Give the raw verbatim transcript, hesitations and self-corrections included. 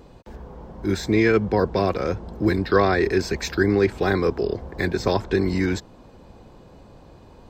Usnea barbata, when dry, is extremely flammable and is often used